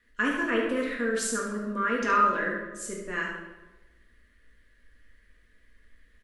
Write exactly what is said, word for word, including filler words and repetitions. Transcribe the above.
I thought I'd get her some with my dollar, said Beth.